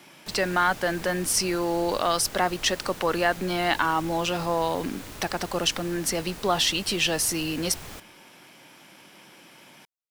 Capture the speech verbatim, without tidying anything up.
Má tendenciu spraviť všetko poriadne a môže ho takáto korešpondencia vyplašiť, že si nes...